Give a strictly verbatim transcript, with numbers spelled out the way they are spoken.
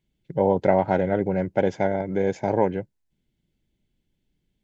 o trabajar en alguna empresa de desarrollo.